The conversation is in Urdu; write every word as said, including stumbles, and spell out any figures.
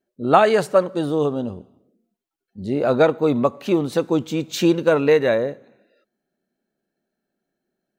لا یستنقذوہ منہ، جی اگر کوئی مکھی ان سے کوئی چیز چھین کر لے جائے